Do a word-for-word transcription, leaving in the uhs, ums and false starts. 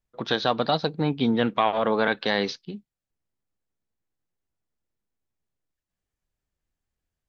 कुछ ऐसा बता सकते हैं कि इंजन पावर वगैरह क्या है इसकी?